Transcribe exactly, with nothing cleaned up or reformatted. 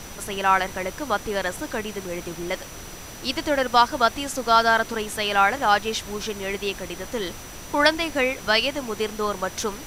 செயலாளர்களுக்கு மத்திய அரசு கடிதம் எழுதியுள்ளது. இது தொடர்பாக மத்திய சுகாதாரத்துறை செயலாளர் ராஜேஷ் பூஷன் எழுதிய கடிதத்தில் குழந்தைகள், வயது முதிர்ந்தோர் மற்றும்